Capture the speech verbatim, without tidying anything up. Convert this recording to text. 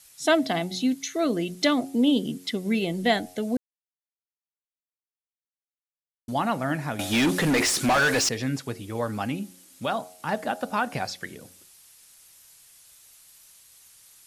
Sometimes you truly don't need to reinvent the wheel. Want to learn how you can make smarter decisions with your money? Well, I've got the podcast for you.